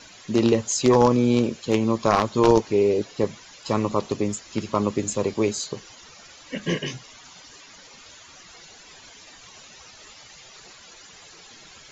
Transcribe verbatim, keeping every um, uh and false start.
delle azioni che hai notato che ti, ti hanno fatto pens- che ti fanno pensare questo?